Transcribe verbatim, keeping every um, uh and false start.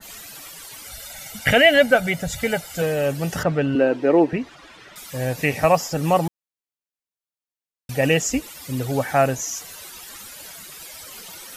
خلينا نبدأ بتشكيلة المنتخب البيروفي. في حراسة المرمى جاليسي اللي هو حارس